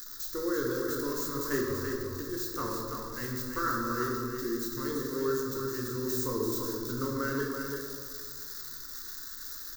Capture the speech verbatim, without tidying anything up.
story that was spoken of Abraham. It just started out aims primarily to explain the origins of Israel's souls, the nomadic